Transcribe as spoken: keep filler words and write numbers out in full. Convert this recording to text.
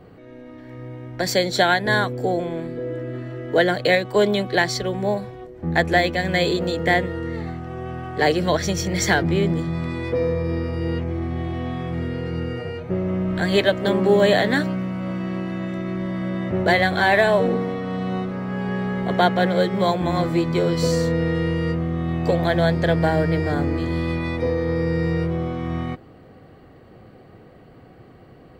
Pasensya ka na kung walang aircon yung classroom mo at lagi kang naiinitan. Lagi mo kasing sinasabi yun eh. Ang hirap ng buhay, anak. Balang araw, mapapanood mo ang mga videos kung ano ang trabaho ni Mami.